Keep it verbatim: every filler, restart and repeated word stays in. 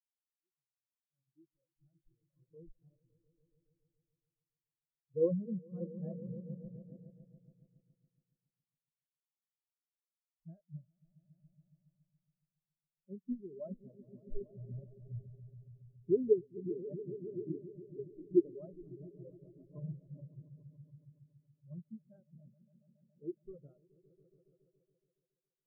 Go ahead and type that in. Tap next. Enter your Wi-Fi network. Here you'll see your network to the Wi-Fi network of the phone connection. Once you tap next, wait for about